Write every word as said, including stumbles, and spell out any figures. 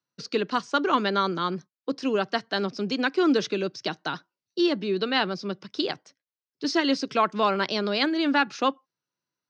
skulle passa bra med en annan och tror att detta är något som dina kunder skulle uppskatta, erbjud dem även som ett paket. Du säljer såklart varorna en och en i din webbshop,